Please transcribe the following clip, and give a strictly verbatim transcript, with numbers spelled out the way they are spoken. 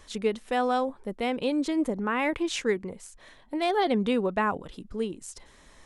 Such a good fellow that them Injuns admired his shrewdness, and they let him do about what he pleased.